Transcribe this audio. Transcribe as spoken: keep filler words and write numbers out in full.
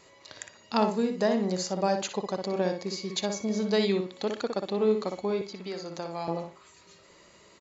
А вы дай мне собачку, которая ты сейчас не задают, только которую какое тебе задавала.